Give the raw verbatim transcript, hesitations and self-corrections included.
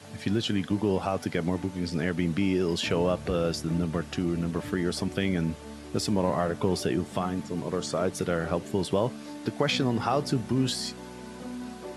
If you literally Google how to get more bookings on Airbnb, it'll show up as the number two or number three or something. And there's some other articles that you'll find on other sites that are helpful as well. The question on how to boost